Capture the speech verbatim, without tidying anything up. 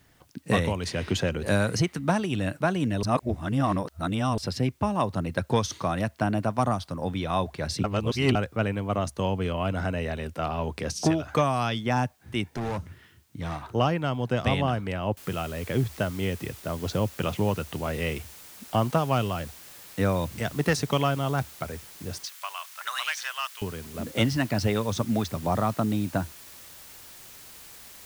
pakollisia kyselyitä. Sitten väline, välineellä se ei palauta niitä koskaan, jättää näitä varaston ovia auki. No, välinen varasto-ovi on aina hänen jäljiltään auki. Kuka jätti tuo? Ja lainaa muuten pena. Avaimia oppilaille, eikä yhtään mieti, että onko se oppilas luotettu vai ei. Antaa vain laina. Joo. Ja miten se, kun lainaa läppärit ja sitten se palauttaa? No, oliko se laturin läppäri? Ensinnäkään se ei osaa muista varata niitä.